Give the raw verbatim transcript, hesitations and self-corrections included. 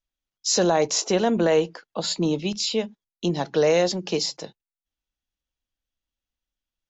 Se leit stil en bleek as Sneowytje yn har glêzen kiste.